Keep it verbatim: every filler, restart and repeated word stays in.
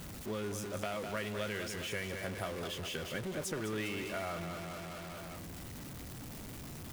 was about writing letters and sharing a pen pal relationship. I think that's a really um,